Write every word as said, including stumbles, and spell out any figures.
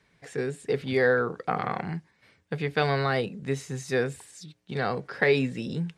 if you're um if you're feeling like this is just, you know, crazy